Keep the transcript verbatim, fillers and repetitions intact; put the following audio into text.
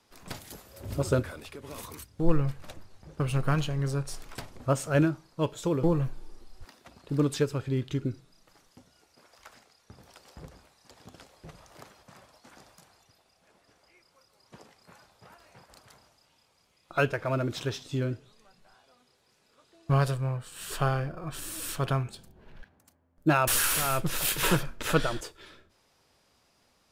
Was denn? Kann ich gebrauchen. Pistole. Habe ich noch gar nicht eingesetzt. Was? Eine? Oh, Pistole. Pistole. Die benutze ich jetzt mal für die Typen. Alter, kann man damit schlecht zielen. Warte mal. Ver verdammt. Na, verdammt.